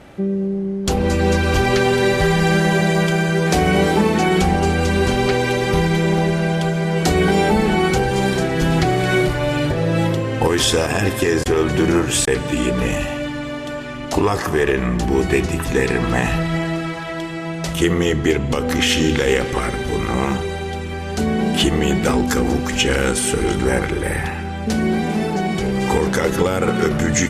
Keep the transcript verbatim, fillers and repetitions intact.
Oysa herkes öldürür sevdiğini. Kulak verin bu dediklerime. Kimi bir bakışıyla yapar bunu, kimi dal kavukça sözlerle. Korkaklar öpücük